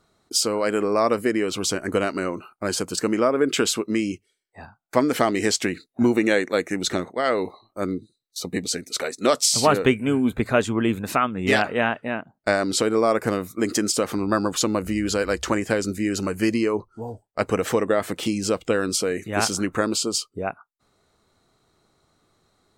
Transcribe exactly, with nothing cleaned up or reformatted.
So I did a lot of videos where saying, I'm going out my own. And I said, there's going to be a lot of interest with me yeah. from the family history moving out. Like, it was kind of, wow. And some people saying, this guy's nuts. It was uh, big news because you were leaving the family. Yeah, yeah, yeah. yeah. Um, so I did a lot of kind of LinkedIn stuff. And I remember some of my views, I had like twenty thousand views on my video. Whoa. I put a photograph of Keys up there and say, yeah. this is new premises. Yeah.